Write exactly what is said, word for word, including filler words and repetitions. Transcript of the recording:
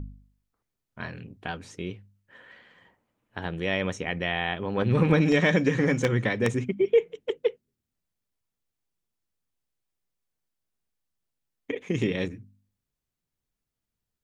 Mantap sih. Alhamdulillah ya masih ada momen-momennya. Jangan sampai gak ada sih. Iya.